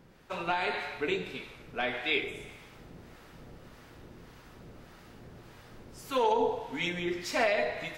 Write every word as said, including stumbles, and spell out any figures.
Light blinking like this. So we will check